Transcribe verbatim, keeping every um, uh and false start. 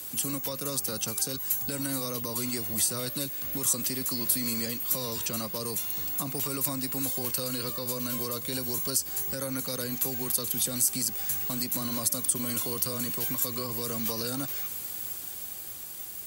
Ությունը պատրաստ է աջակցել Լեռնային Ղարաբաղին եւ հույս է հայտնել, որ խնդիրը կլուծվի միմիայն խաղաղ ճանապարհով։ Ամփոփելով հանդիպումը խորհրդարանի ղեկավարն այն որակել է որպես հեռանկարային փոխգործակցության սկիզբ։ Հանդիպմանը մասնակցում էին խորհրդարանի փոխնախագահ Վարան Բալայանը,